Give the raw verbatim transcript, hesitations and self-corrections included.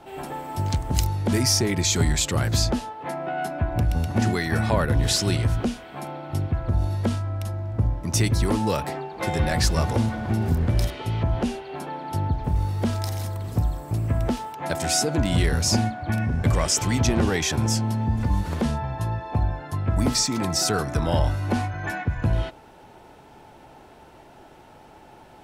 They say to show your stripes, to wear your heart on your sleeve, and take your look to the next level. After seventy years, across three generations, we've seen and served them all.